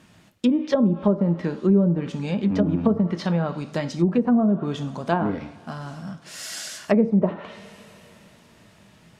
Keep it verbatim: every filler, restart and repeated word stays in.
일 점 이 퍼센트 의원들 중에 일 점 이 퍼센트 음. 참여하고 있다. 이제 요게 상황을 보여주는 거다. 네. 아, 알겠습니다.